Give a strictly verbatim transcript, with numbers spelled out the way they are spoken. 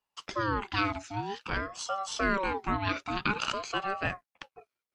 Clôr gerdd fi gan sy'n sôn am brofiadau erchyll yr yfed.